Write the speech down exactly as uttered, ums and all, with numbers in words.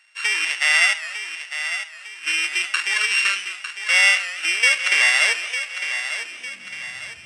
the equation that look like